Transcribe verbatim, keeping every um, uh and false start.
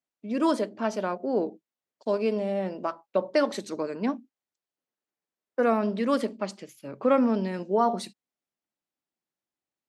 유로 잭팟이라고 거기는 막 몇백억씩 주거든요. 그런 유로 잭팟이 됐어요. 그러면은 뭐 하고 싶